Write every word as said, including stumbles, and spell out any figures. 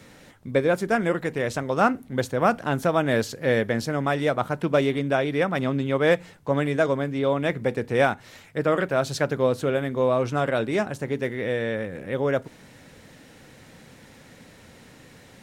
Bederatzietan neurketea izango da, beste bat, antzabanez e, benzeno maila bajatu bai eginda airea, baina ondino be komeni da gomendio honek betetea. Eta horretaz eskateko zuelenengo hausnarraldia, ez dakitek e, egoera